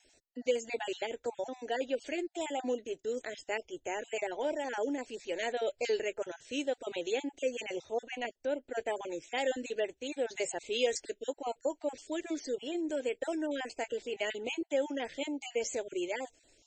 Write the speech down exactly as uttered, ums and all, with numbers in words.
Desde bailar como un gallo frente a la multitud hasta quitarle la gorra a un aficionado, el reconocido comediante y el joven actor protagonizaron divertidos desafíos que poco a poco fueron subiendo de tono hasta que finalmente un agente de seguridad